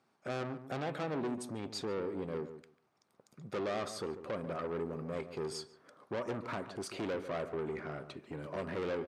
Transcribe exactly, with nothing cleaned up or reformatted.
Um, and that kind of leads me to, you know, the last sort of point that I really want to make is what impact has Kilo five really had, you know, on Halo